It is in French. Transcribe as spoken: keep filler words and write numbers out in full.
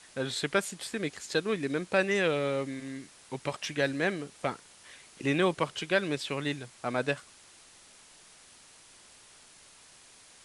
Euh, Je sais pas si tu sais, mais Cristiano, il est même pas né euh, au Portugal même. Enfin, il est né au Portugal, mais sur l'île, à Madère.